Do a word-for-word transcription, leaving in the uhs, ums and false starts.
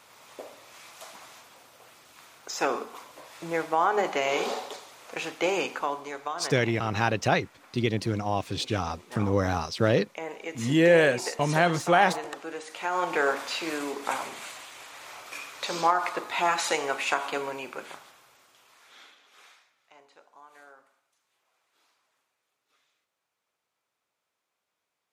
So, Nirvana Day, there's a day called Nirvana Study Day. On how to type to get into an office job no. from the warehouse, right? And it's yes, I'm having flash in the Buddhist calendar to um, to mark the passing of Shakyamuni Buddha and to honor